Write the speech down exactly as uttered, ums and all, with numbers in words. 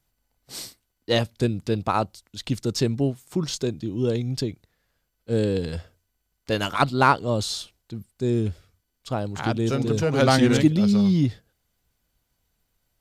ja, den, den bare skifter tempo fuldstændig ud af ingenting. Øh, den er ret lang også. Det, det tror jeg måske ja, lidt. Den, den, den, den, måske lige... Altså.